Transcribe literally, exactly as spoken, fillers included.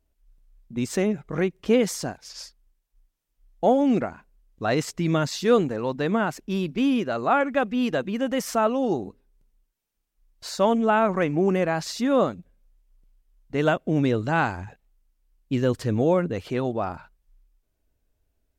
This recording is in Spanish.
dice riquezas, honra, la estimación de los demás y vida, larga vida, vida de salud, son la remuneración de la humildad y del temor de Jehová.